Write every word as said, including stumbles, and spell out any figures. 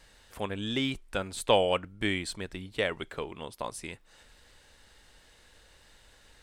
från en liten stad, by som heter Jericho någonstans i